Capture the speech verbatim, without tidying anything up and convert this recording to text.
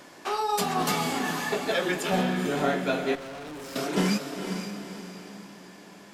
Every time your heart got hit.